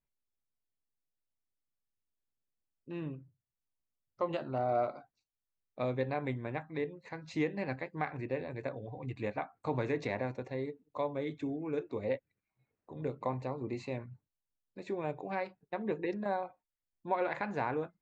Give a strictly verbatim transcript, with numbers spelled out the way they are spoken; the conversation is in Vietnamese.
Ừm, công nhận là ở Việt Nam mình mà nhắc đến kháng chiến hay là cách mạng gì đấy là người ta ủng hộ nhiệt liệt lắm, không phải giới trẻ đâu, tôi thấy có mấy chú lớn tuổi ấy, cũng được con cháu rủ đi xem. Nói chung là cũng hay, nhắm được đến ờ, mọi loại khán giả luôn.